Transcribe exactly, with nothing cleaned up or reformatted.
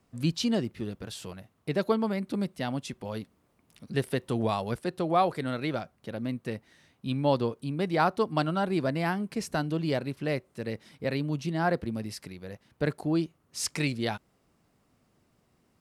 avvicina di più le persone, e da quel momento mettiamoci poi l'effetto wow, effetto wow che non arriva chiaramente in modo immediato, ma non arriva neanche stando lì a riflettere e a rimuginare prima di scrivere, per cui scriviamo.